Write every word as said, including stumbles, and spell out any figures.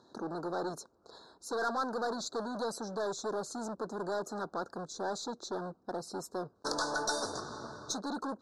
Трудно говорить. Североман говорит, что люди, осуждающие расизм, подвергаются нападкам чаще, чем расисты. Четыре